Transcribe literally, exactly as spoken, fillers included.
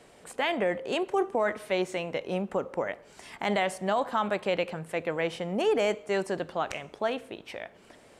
standard input port facing the input port, and there's no complicated configuration needed due to the plug and play feature.